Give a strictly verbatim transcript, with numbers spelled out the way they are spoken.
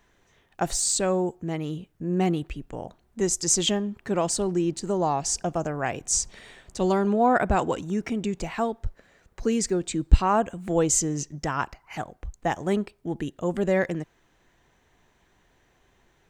of so many, many people. This decision could also lead to the loss of other rights. To learn more about what you can do to help, please go to pod voices dot help. That link will be over there in the